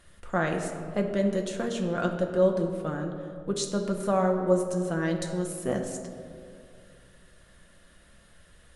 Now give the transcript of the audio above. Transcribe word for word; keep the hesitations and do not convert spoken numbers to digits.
Price had been the treasurer of the building fund, which the bazaar was designed to assist.